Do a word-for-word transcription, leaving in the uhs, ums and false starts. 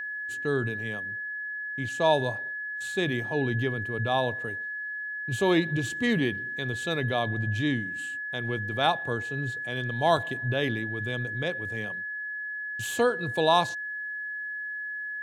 stirred in him. He saw the city wholly given to idolatry. And so he disputed in the synagogue with the Jews and with devout persons, and in the market daily with them that met with him. Certain philosophers